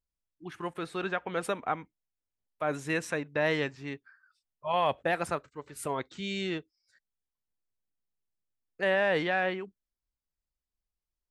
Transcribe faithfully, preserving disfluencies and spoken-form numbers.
os professores já começam a fazer essa ideia de, ó, pega essa profissão aqui. É, e aí